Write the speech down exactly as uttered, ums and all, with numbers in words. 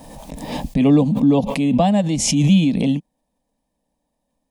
Pero los, los que van a decidir el